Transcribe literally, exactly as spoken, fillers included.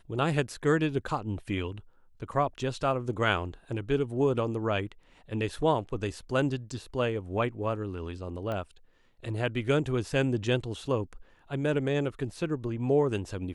When I had skirted a cotton field, the crop just out of the ground, and a bit of wood on the right, and a swamp with a splendid display of white water lilies on the left, and had begun to ascend the gentle slope, I met a man of considerably more than seventy